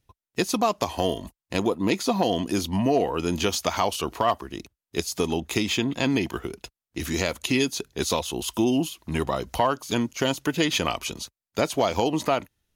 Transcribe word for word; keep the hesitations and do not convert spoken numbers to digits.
It's about the home, and what makes a home is more than just the house or property. It's the location and neighborhood. If you have kids, it's also schools, nearby parks, and transportation options. That's why homes dot